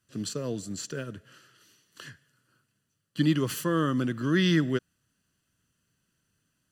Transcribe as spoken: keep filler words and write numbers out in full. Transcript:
themselves instead. You need to affirm and agree with